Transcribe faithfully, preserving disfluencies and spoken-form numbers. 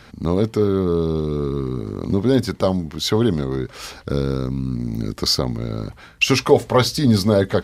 Ну, это, ну, понимаете, там все время вы, э, это самое, Шишков, прости, не знаю как,